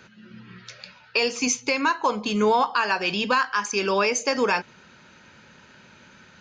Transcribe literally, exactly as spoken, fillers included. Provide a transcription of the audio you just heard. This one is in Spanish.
El sistema continuó a la deriva hacia el oeste durante